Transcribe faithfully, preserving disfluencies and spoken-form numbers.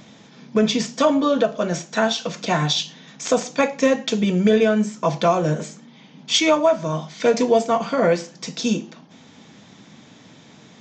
when she stumbled upon a stash of cash suspected to be millions of dollars. She, however, felt it was not hers to keep.